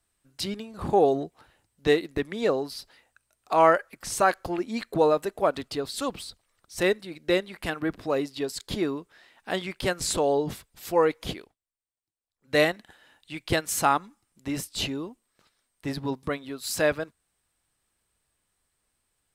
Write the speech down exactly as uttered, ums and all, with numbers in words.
dining whole, the, the meals are exactly equal of the quantity of soups. So you, then you can replace just Q and you can solve for a Q. Then you can sum these two. This will bring you seven